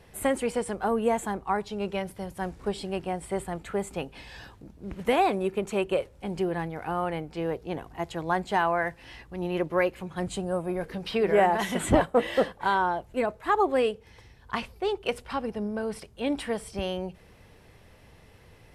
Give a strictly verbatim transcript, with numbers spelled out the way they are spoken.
sensory system, oh yes, I'm arching against this, I'm pushing against this, I'm twisting. Then you can take it and do it on your own and do it, you know, at your lunch hour when you need a break from hunching over your computer. Yes. So, uh, you know, probably, I think it's probably the most interesting